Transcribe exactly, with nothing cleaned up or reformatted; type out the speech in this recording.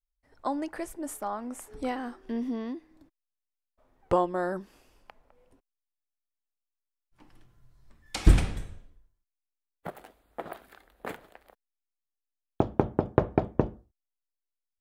Only Christmas songs. Yeah. Mm-hmm. Bummer.